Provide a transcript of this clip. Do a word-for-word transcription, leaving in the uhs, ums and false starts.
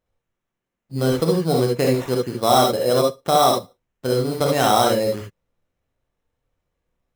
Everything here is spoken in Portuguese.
Mas todos os momentos que a gente é utilizada, ela tá, pelo menos na minha área, né?